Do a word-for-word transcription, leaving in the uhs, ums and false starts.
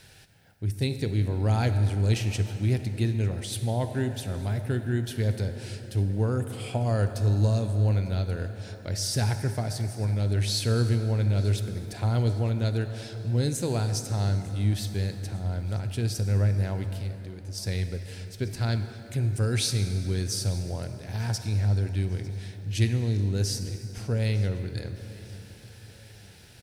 We think that we've arrived in these relationships. We have to get into our small groups and our micro groups. We have to, to work hard to love one another by sacrificing for one another, serving one another, spending time with one another. When's the last time you spent time, not just, I know right now we can't do it the same, but spent time conversing with someone, asking how they're doing, genuinely listening, praying over them.